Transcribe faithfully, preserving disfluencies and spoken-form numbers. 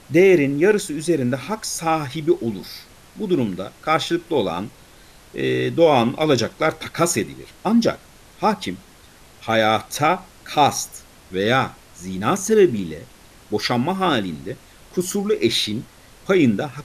değerin yarısı üzerinde hak sahibi olur. Bu durumda karşılıklı olan e, doğan alacaklar takas edilir. Ancak hakim hayata kast veya zina sebebiyle boşanma halinde kusurlu eşin payında